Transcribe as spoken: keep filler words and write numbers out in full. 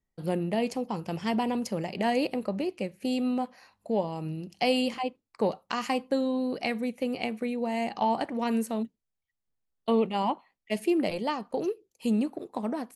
Gần đây trong khoảng tầm hai ba năm trở lại đây ấy, em có biết cái phim của A hai của A hai tư Everything Everywhere All at Once không? Ừ đó, cái phim đấy là cũng hình như cũng có đoạt